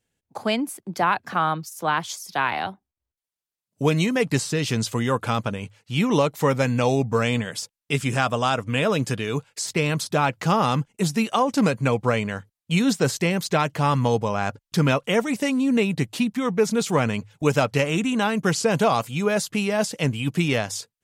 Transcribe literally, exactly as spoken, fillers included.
quince.com slash style. When you make decisions for your company, you look for the no-brainers. If you have a lot of mailing to do, Stamps dot com is the ultimate no-brainer. Use the Stamps dot com mobile app to mail everything you need to keep your business running with up to eighty-nine percent off U S P S and U P S.